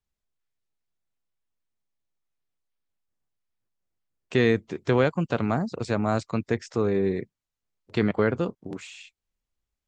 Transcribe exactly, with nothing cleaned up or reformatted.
Que te, te voy a contar más, o sea, más contexto de que me acuerdo. Ush.